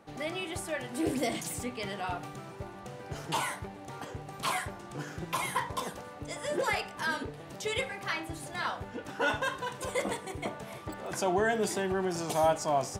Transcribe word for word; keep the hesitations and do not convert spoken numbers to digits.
Then you just sort of do this to get it off. This is like um, two different kinds of snow. So we're in the same room as this hot sauce.